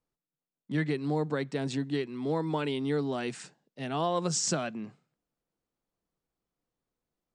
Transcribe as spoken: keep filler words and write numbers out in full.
You're getting more breakdowns. You're getting more money in your life. And all of a sudden,